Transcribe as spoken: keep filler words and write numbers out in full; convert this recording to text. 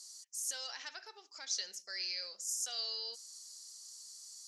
So I have a couple of questions for you. So